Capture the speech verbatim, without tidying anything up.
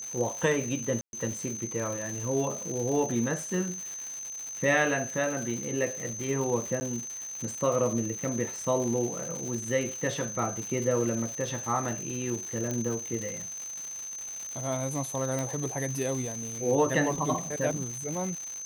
واقعي جدا في التمثيل بتاعه، يعني هو وهو بيمثل فعلا فعلا بينقل لك قد ايه هو كان مستغرب من اللي كان بيحصل له، وازاي اكتشف بعد كده، ولما اكتشف عمل ايه والكلام ده وكده يعني. انا لازم اتفرج عليه، انا بحب الحاجات دي قوي يعني. وهو كان كان برضه كان اه بيتابع كان بالزمن